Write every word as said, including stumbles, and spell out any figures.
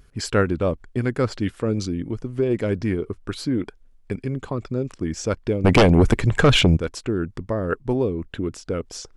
He started up in a gusty frenzy with a vague idea of pursuit, and incontinently sat down again with a concussion that stirred the bar below to its depths.